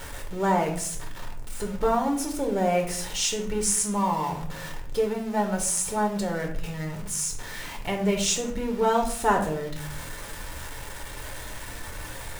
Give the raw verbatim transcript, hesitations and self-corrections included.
Legs. The bones of the legs should be small, giving them a slender appearance, and they should be well feathered.